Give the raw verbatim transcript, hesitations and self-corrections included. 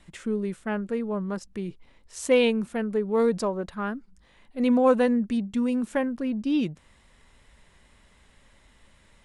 truly friendly, one must be saying friendly words all the time, any more than be doing friendly deeds.